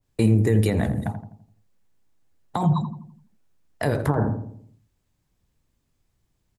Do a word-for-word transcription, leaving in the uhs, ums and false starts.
indirgenem yani. Ama evet, pardon.